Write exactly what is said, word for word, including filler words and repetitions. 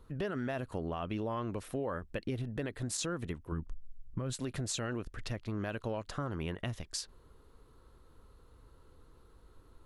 It had been a medical lobby long before, but it had been a conservative group, mostly concerned with protecting medical autonomy and ethics.